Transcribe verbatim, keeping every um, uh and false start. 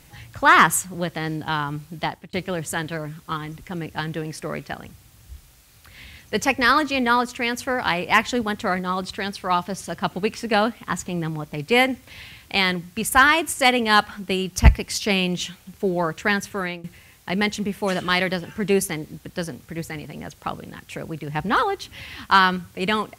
class within um, that particular center on, coming, on doing storytelling. The technology and knowledge transfer, I actually went to our knowledge transfer office a couple weeks ago asking them what they did. And besides setting up the tech exchange for transferring, I mentioned before that MITRE doesn't produce, any, doesn't produce anything. That's probably not true. We do have knowledge. Um, they don't